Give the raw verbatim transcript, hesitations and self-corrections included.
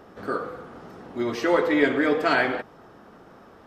occur. We will show it to you in real time.